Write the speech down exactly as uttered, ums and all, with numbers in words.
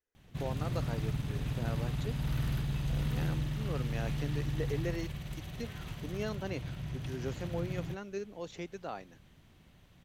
Puanlar da kaybetti Fenerbahçe. Yani bilmiyorum ya. Kendi elle, elleri gitti. Bunun yanında hani Jose Mourinho falan dedin o şeyde de aynı.